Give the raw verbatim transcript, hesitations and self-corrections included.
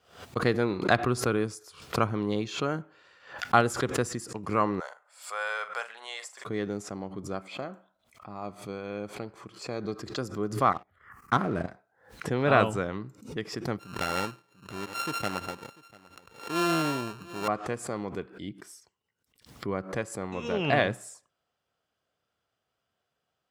Okej, okay, ten Apple Store jest trochę mniejszy, ale sklep Tesla jest ogromny. W Berlinie jest tylko jeden samochód zawsze, a w Frankfurcie dotychczas były dwa. Ale tym wow. razem, jak się tam wybrałem, były trzy samochody. Była Tesla Model X, była Tesla Model mm. S